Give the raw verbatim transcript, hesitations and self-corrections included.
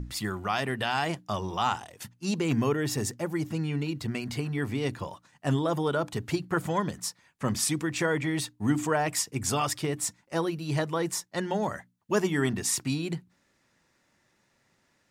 keeps your ride or die alive. eBay Motors has everything you need to maintain your vehicle and level it up to peak performance, from superchargers, roof racks, exhaust kits, L E D headlights, and more. Whether you're into speed